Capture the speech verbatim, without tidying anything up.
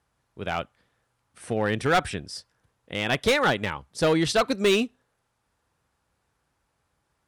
without four interruptions. And I can't right now. So you're stuck with me.